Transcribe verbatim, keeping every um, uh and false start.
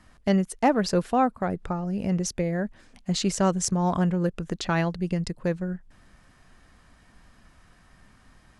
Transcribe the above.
"And it's ever so far," cried Polly, in despair, as she saw the small underlip of the child begin to quiver.